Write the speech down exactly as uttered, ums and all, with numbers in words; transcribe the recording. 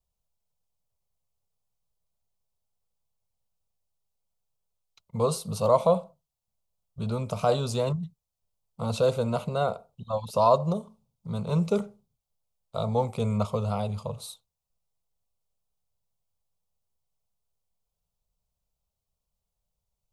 بص بصراحة، بدون تحيز يعني، انا شايف ان احنا لو صعدنا من انتر آه، ممكن ناخدها عادي خالص.